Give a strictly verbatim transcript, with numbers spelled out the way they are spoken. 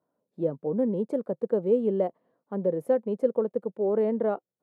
என் பொண்ணு நீச்சல் கத்துக்கவே இல்ல. அந்த ரிசார்ட் நீச்சல் குளத்துக்கு போறேன்றா.